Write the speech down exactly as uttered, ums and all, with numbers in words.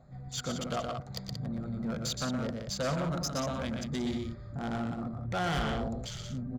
scrunched up, and you want to expand it. So I want that start frame to be um, about